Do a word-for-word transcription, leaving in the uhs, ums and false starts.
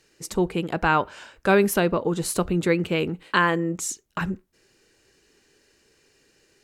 It's talking about going sober or just stopping drinking. And I'm